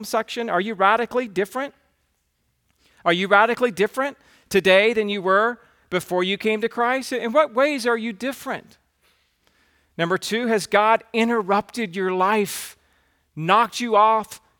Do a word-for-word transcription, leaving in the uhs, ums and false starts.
section? Are you radically different? Are you radically different today than you were before you came to Christ? In what ways are you different? Number two, has God interrupted your life, knocked you off